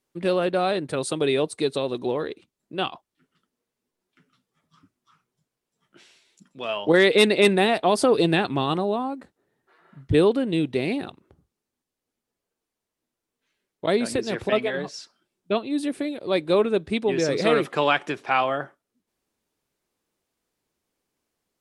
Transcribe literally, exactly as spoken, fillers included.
until I die, until somebody else gets all the glory? No. Well, where in, in that also in that monologue, build a new dam. Why are you sitting there plugging? Fingers. Don't use your finger. Like, go to the people use and be like, some sort hey, of collective power.